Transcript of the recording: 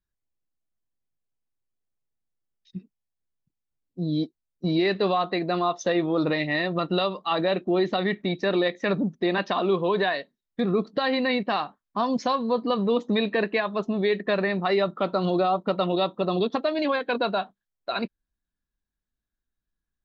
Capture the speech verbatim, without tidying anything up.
ये ये तो बात एकदम आप सही बोल रहे हैं। मतलब अगर कोई सा भी टीचर लेक्चर देना चालू हो जाए फिर रुकता ही नहीं था। हम सब मतलब दोस्त मिल करके आपस में वेट कर रहे हैं, भाई अब खत्म होगा, अब खत्म होगा, अब खत्म होगा, खत्म ही नहीं होया करता था।